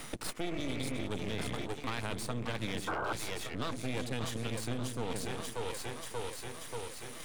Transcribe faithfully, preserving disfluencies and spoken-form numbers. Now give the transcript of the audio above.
extremely easy with me if I had some daddy issues, not the attention and such forces.